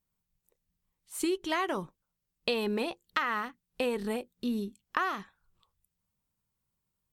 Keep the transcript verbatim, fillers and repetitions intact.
Sí, claro. M A R I A.